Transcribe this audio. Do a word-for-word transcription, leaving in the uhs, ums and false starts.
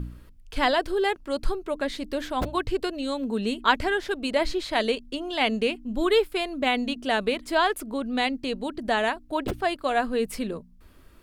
খেলাধুলার প্রথম প্রকাশিত সংগঠিত নিয়মগুলি আঠারোশো বিরাশি সালে ইংল্যান্ডে বুরি ফেন ব্যান্ডি ক্লাবের চার্লস গুডম্যান টেবুট দ্বারা কোডিফাই করা হয়েছিল।